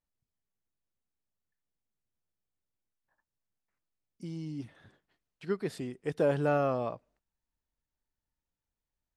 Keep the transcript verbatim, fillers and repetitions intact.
Y yo creo que sí, esta es la,